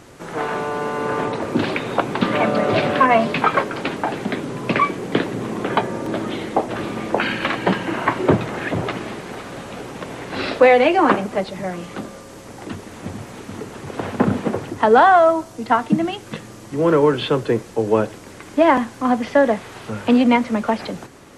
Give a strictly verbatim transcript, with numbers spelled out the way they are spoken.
Hi. Where are they going in such a hurry? Hello? You talking to me? You want to order something or what? Yeah, I'll have a soda. Uh. And you didn't answer my question.